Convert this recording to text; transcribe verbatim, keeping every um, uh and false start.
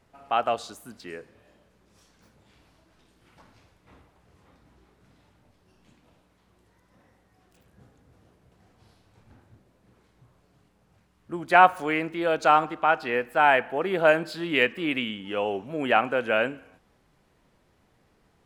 八到十四节。路加福音第二章第八节，在伯利恒之野地里有牧羊的人，